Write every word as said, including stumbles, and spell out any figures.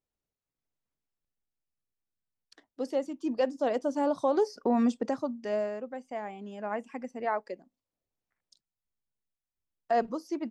بصي يا ستي، بجد طريقتها سهلة خالص ومش بتاخد آه، ربع ساعة، يعني لو عايزة حاجة سريعة وكده. آه، بصي